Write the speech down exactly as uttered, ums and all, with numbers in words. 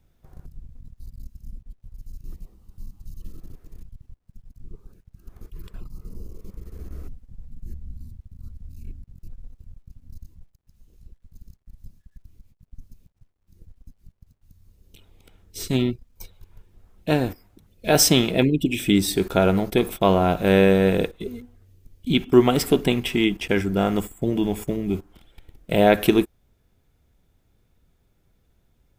Sim. É, é assim, é muito difícil, cara, não tenho o que falar. É, e por mais que eu tente te ajudar, no fundo, no fundo, é aquilo